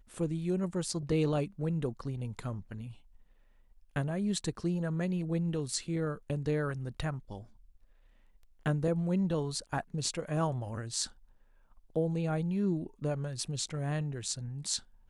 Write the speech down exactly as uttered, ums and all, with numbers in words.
for the Universal Daylight Window Cleaning Company, and I used to clean a many windows here and there in the temple, and them windows at Mister Elmore's, only I knew them as Mister Anderson's,